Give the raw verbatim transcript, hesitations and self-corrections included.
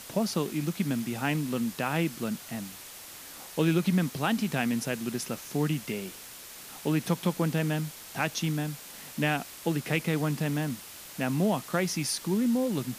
Apostle iluki mem behind lun dai blun en. Oli luki mem plenty time inside ludisla forty day. Oli tok tok one time mem, tachi mem, na oli kai kai one time mem. Na moa crisis skuli mo lun